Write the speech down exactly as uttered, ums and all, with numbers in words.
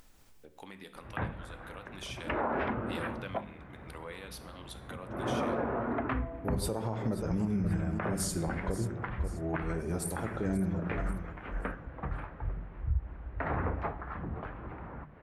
الكوميديا كان طالع مذكرات للشام. هي واخدة من من رواية اسمها مذكرات للشام. هو بصراحة أحمد أمين ممثل عبقري ويستحق يعني إنه